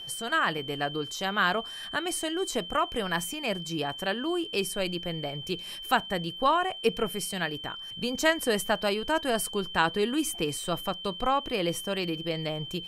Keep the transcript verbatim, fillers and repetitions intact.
personale della Dolce Amaro ha messo in luce proprio una sinergia tra lui e i suoi dipendenti, fatta di cuore e professionalità. Vincenzo è stato aiutato e ascoltato e lui stesso ha fatto proprie le storie dei dipendenti,